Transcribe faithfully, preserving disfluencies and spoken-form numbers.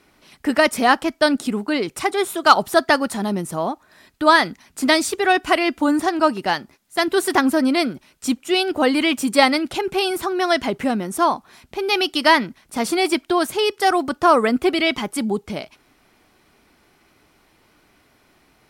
그가 제약했던 기록을 찾을 수가 없었다고 전하면서 또한 지난 십일월 팔일 본선거 기간 산토스 당선인은 집주인 권리를 지지하는 캠페인 성명을 발표하면서 팬데믹 기간 자신의 집도 세입자로부터 렌트비를 받지 못해